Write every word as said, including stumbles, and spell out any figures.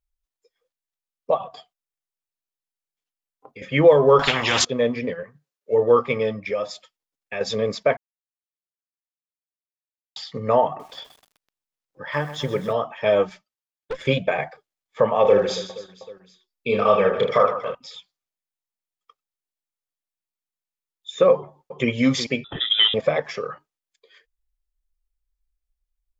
But if you are working just in engineering or working in just as an inspector, not, perhaps you would not have feedback from others in other departments. So, do you speak to the manufacturer?